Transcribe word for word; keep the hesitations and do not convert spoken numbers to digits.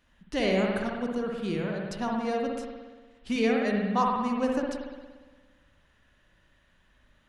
Dare come with her here and tell me of it? Here and mock me with it?